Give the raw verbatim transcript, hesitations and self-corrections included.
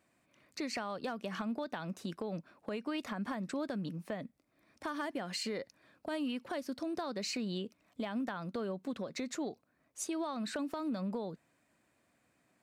至少要给韩国党提供回归谈判桌的名分。他还表示，关于快速通道的事宜，两党都有不妥之处，希望双方能够